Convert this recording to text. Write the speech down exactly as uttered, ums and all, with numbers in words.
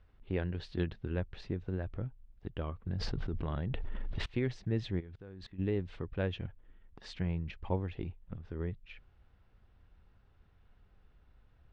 He understood the leprosy of the leper, the darkness of the blind, the fierce misery of those who live for pleasure, the strange poverty of the rich.